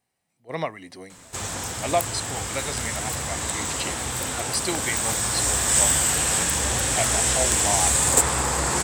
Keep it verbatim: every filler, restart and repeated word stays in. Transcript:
What am I really doing? I love the sport, but that doesn't mean I have to run a huge gym. I can still be involved in the sport regardless. Have my whole life